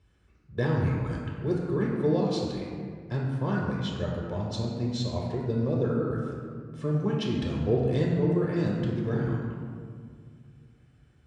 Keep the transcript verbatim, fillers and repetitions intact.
Down he went with great velocity, and finally struck upon something softer than Mother Earth, from which he tumbled end over end to the ground.